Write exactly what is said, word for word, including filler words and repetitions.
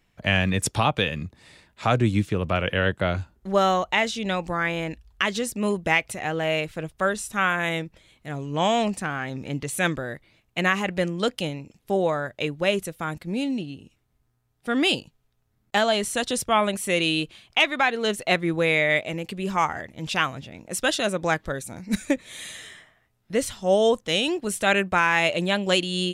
and it's popping. How do you feel about it, Erica? Well, as you know, Brian, I just moved back to L A for the first time in a long time in December, and I had been looking for a way to find community for me. L A is such a sprawling city. Everybody lives everywhere, and it can be hard and challenging, especially as a Black person. This whole thing was started by a young lady